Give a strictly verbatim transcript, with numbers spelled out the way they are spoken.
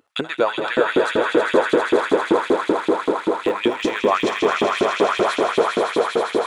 Undeveloped areas in new geological